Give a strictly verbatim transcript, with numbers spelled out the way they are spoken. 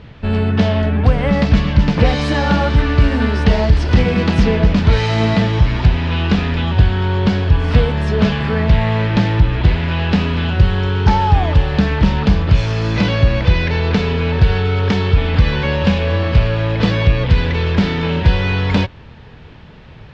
And when that's all the news that's fit to print, fit to print. Oh!